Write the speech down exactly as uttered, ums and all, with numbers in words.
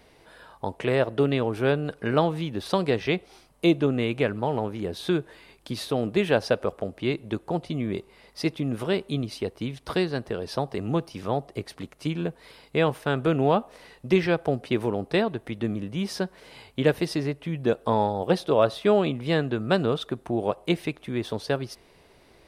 En clair, donner aux jeunes l'envie de s'engager et donner également l'envie à ceux qui sont déjà sapeurs-pompiers de continuer. C'est une vraie initiative très intéressante et motivante, explique-t-il. Et enfin, Benoît, déjà pompier volontaire depuis deux mille dix, il a fait ses études en restauration, il vient de Manosque pour effectuer son service